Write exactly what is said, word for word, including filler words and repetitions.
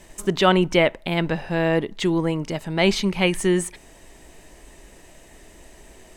the Johnny Depp Amber Heard dueling defamation cases.